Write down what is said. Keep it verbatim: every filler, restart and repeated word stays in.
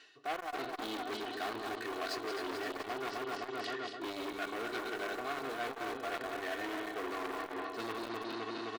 y pues el campo que lo hace con la línea de mano, mano, mano, mano, y me acuerdo que el primer hermano era como para pelear en el color.